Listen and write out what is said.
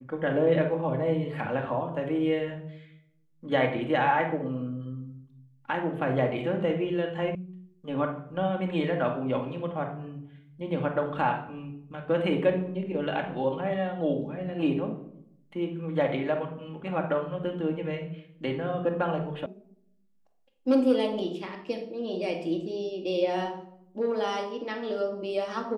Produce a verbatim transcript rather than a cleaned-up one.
Câu trả lời à, câu hỏi này khá là khó, tại vì ờ, giải trí thì ai ai cũng ai cũng phải giải trí thôi, tại vì là thay những hoạt nó mình nghĩ là nó cũng giống như một hoạt như những hoạt động khác mà cơ thể cần, như kiểu là ăn uống hay là ngủ hay là nghỉ thôi. Thì giải trí là một một cái hoạt động nó tương tự như vậy, để nó cân bằng lại cuộc sống. Mình thì là nghĩ khác, kiểu mình nghĩ giải trí thì để ờ, bù lại cái năng lượng bị ờ, hao hụt